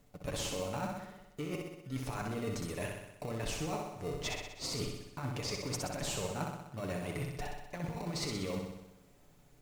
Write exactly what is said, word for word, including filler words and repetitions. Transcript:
persona e di fargliele dire con la sua voce, sì, anche se questa persona non le ha mai dette. È un po' come se io